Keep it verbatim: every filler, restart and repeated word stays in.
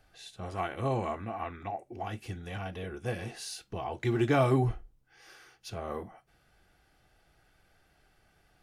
So I was like, oh, I'm not, I'm not liking the idea of this, but I'll give it a go. So